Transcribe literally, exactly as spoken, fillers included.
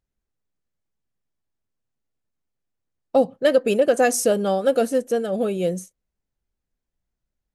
哦，那个比那个再深哦，那个是真的会淹死。